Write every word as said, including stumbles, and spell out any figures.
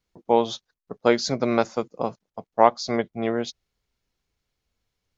proposed replacing the method of approximate nearest.